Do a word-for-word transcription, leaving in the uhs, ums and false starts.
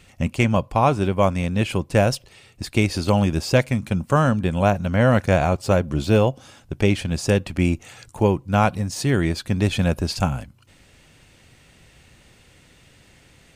and came up positive on the initial test. His case is only the second confirmed in Latin America outside Brazil. The patient is said to be, quote, not in serious condition at this time.